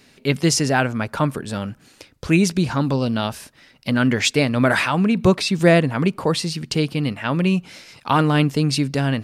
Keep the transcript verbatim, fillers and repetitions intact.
if this is out of my comfort zone, please be humble enough and understand, no matter how many books you've read and how many courses you've taken and how many online things you've done and